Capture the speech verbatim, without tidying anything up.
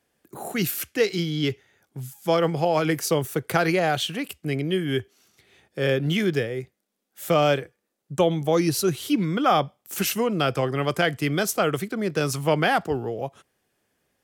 skifte i vad de har liksom för karriärsriktning nu, eh, New Day. För de var ju så himla försvunna ett tag när de var tag teammästare. Då fick de ju inte ens vara med på Raw.